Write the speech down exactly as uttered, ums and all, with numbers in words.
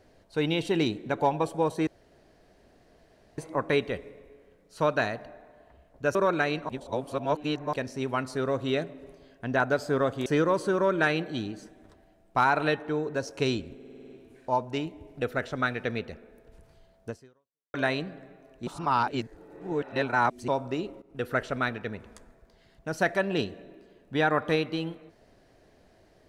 So initially the compass box is rotated so that the zero line of the box can see one zero here and the other zero here. Zero zero line is parallel to the scale of the deflection magnetometer. The zero line is the wraps of the deflection magnetometer. Now secondly, we are rotating